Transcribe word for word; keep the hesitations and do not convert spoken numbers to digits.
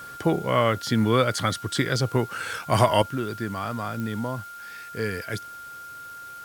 på, og sin måde at transportere sig på, og har oplevet, at det er meget, meget nemmere. Øh, altså,